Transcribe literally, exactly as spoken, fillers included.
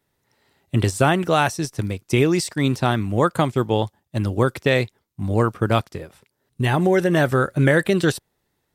and designed glasses to make daily screen time more comfortable and the workday more productive. Now more than ever, Americans are